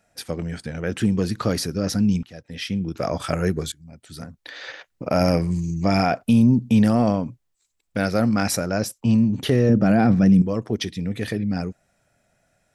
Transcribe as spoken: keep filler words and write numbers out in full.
اتفاقی میفته، ولی تو این بازی کایسدو اصلا نیمکت نشین بود و آخرهای بازی اومد تو زمین و این اینا به نظر مسئله است. این که برای اولین بار پوچتینو که خیلی معروف